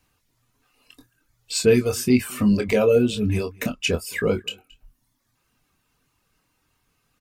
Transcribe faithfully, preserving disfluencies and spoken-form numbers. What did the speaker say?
Save a thief from the gallows and he'll cut your throat.